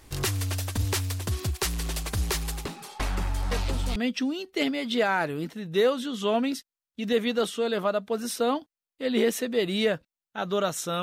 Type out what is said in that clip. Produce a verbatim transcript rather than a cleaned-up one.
É somente um intermediário entre Deus e os homens e, devido à sua elevada posição, ele receberia adoração